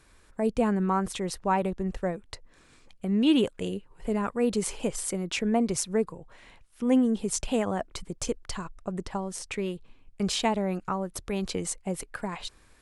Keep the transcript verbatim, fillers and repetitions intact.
right down the monster's wide-open throat. Immediately, with an outrageous hiss and a tremendous wriggle, flinging his tail up to the tip-top of the tallest tree and shattering all its branches as it crashed.